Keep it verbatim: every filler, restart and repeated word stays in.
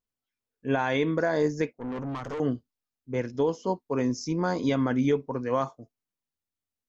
La hembra es de color marrón verdoso por encima y amarillo por debajo.